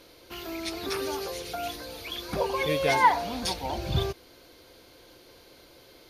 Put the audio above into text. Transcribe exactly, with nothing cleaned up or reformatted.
ゆうちゃん。どこ？